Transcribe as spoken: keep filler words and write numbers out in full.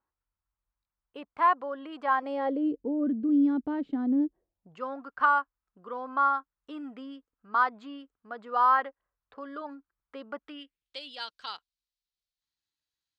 इत्थै बोल्ली जाने आह्‌ली होर दूइयां भाशां न जोंगखा, ग्रोमा, हिंदी, माझी, मझवार, थुलुंग, तिब्बती ते याखा।